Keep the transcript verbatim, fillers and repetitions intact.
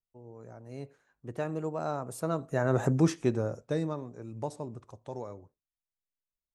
يعني ايه بتعمله بقى؟ بس انا يعني ما بحبوش كده، دايما البصل بتكتره قوي.